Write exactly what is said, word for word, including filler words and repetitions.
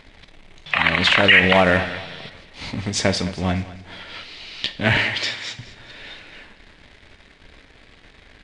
Alright, let's try the water. Let's have some fun. Alright.